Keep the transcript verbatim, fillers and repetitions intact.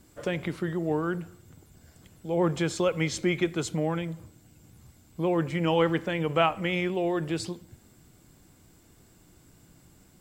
Thank you for your word. Lord, just let me speak it this morning. Lord, you know everything about me. Lord, just